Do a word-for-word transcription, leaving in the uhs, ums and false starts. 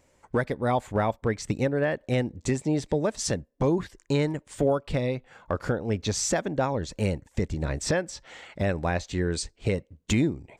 Wreck-It Ralph, Ralph Breaks the Internet, and Disney's Maleficent, both in four K, are currently just seven dollars and fifty-nine cents. And last year's hit Dune